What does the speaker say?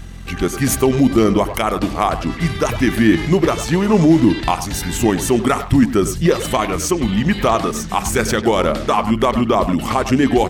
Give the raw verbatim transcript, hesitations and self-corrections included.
Dicas que estão mudando a cara do rádio e da T V no Brasil e no mundo. As inscrições são gratuitas e as vagas são limitadas. Acesse agora w w w ponto rádio negócios